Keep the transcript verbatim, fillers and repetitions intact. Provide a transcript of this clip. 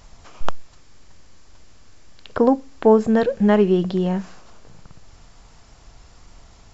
клуб познер норвегия